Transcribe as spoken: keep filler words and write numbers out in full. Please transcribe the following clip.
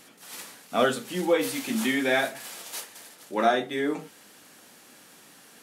Now there's a few ways you can do that. What I do